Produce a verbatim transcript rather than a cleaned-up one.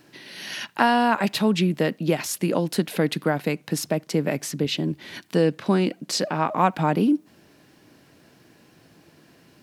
Uh, I told you that, yes, the Altered Photographic Perspective exhibition, the Point uh, Art Party,